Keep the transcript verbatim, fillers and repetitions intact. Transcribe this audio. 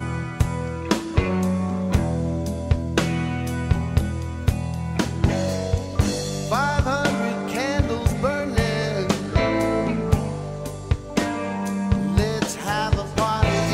Five hundred candles burning. Let's have a party.